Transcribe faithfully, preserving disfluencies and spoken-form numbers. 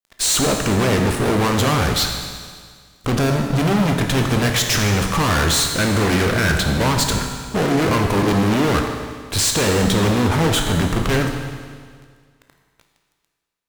swept away before one's eyes. But then, you know, you could take the next train of cars and go to your aunt in Boston, or your uncle in New York, to stay until a new house could be prepared.